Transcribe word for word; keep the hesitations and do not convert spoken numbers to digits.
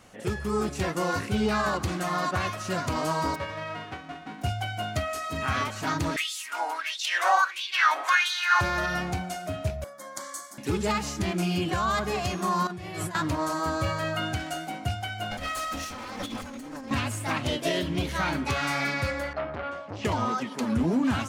تو کوچه و خیابونا بچه ها پرچم و تو جشن میلاد امام زمان از ته دل میخندن شادی کنون از